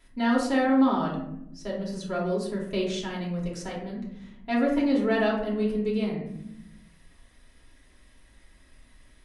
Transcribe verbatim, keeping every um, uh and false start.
"Now, Sarah Maud," said Missus Ruggles, her face shining with excitement, "everything is read up and we can begin."